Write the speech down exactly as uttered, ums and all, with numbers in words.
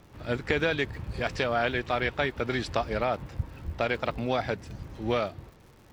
كذلك يحتوي على طريقي تدريج الطائرات. طريق رقم واحد هو